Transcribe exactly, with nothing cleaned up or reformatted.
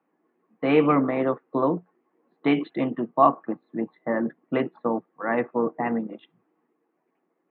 They were made of cloth, stitched into pockets which held clips of rifle ammunition.